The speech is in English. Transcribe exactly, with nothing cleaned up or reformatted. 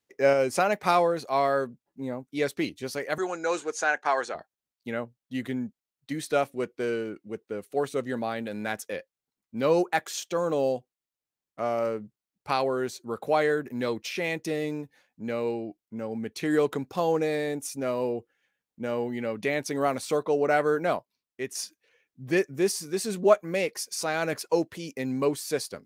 uh, sonic powers are, you know, E S P. Just like everyone knows what sonic powers are. You know, you can do stuff with the with the force of your mind, and that's it. No external uh, powers required. No chanting. No no material components. No no you know dancing around a circle. Whatever. No, it's th this this is what makes psionics O P in most systems.